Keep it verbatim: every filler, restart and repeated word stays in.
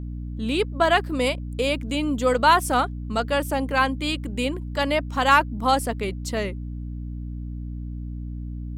Leap बरखमे एक दिन जोड़बासँ मकर सङ्क्रान्तिक दिन कने फराक भऽ सकैत छै।